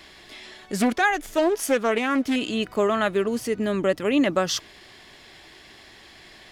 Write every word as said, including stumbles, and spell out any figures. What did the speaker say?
Zyrtarët thonë se varianti i koronavirusit në Mbretërinë e Bashkuar